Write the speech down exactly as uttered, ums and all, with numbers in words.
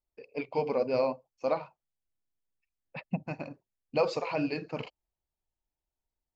الكوبرا دي اه صراحة. لا بصراحة الانتر